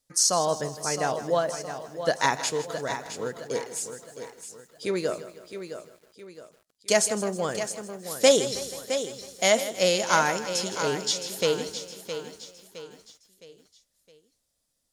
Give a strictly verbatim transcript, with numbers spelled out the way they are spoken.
solve and find out what the actual correct word is. Here we go. Here we go. Here we go. Guess number one. Faith. Faith. F A I T H. Faith.